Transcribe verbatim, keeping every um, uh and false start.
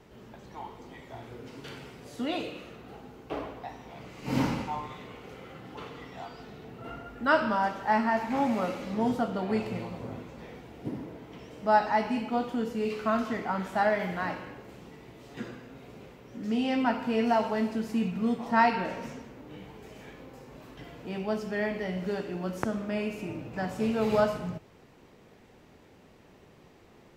Let's go with you guys. Sweet. How are you? What have you done? Not much. I had homework most of the weekend. But I did go to see a concert on Saturday night. Me and Michaela went to see Blue Tigers. It was better than good. It was amazing. The singer was